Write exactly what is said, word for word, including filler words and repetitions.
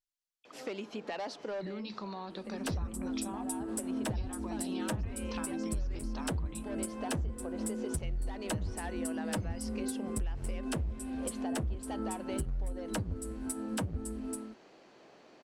Felicitarás Prodi. L'unico modo per farlo ciò era guadagnare tramite gli spettacoli. Por, esta, por este sesenta aniversario, la verdad es que es un placer estar aquí esta tarde, el poder